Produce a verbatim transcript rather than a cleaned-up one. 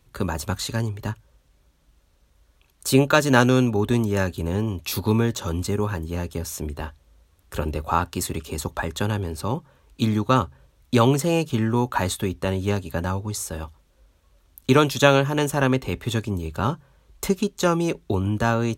그 마지막 시간입니다. 지금까지 나눈 모든 이야기는 죽음을 전제로 한 이야기였습니다. 그런데 과학기술이 계속 발전하면서 인류가 영생의 길로 갈 수도 있다는 이야기가 나오고 있어요. 이런 주장을 하는 사람의 대표적인 예가 특이점이 온다의